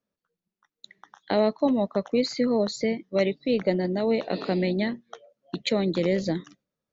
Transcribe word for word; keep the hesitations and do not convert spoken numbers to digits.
abakomoka ku isi hose bari kwigana nawe akamenya icyongereza